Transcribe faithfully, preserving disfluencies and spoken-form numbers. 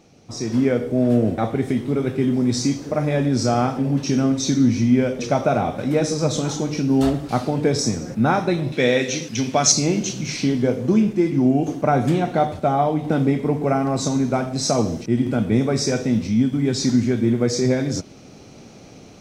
Parceria com a prefeitura daquele município para realizar um mutirão de cirurgia de catarata. E essas ações continuam acontecendo. Nada impede de um paciente que chega do interior para vir à capital e também procurar a nossa unidade de saúde. Ele também vai ser atendido e a cirurgia dele vai ser realizada.